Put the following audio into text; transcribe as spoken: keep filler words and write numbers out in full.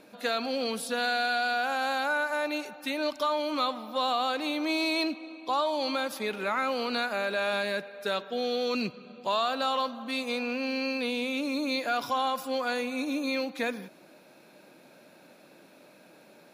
كموسى أن ائت القوم الظالمين قوم فرعون ألا يتقون قال رب إني أخاف أن يكذبون